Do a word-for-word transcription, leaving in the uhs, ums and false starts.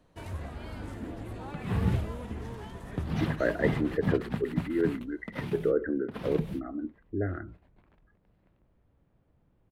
Bei Eichenkette symbolisieren die mögliche Bedeutung des Ortsnamens Lahn.